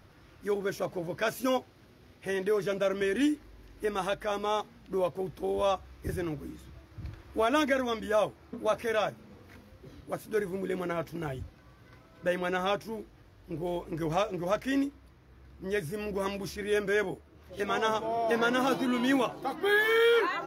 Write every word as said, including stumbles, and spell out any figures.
yo ubeshwa convocation hende gendarmerie e mahakama do wakotoa ezenongo hizo walangari wambiao wakerari wasidori vumule mwana hatu nai dai mwana hatu ngo ngo, ha, ngo hakini Mwenyezi Mungu hambushirie mbebo emana emana hadhulumiwa takbir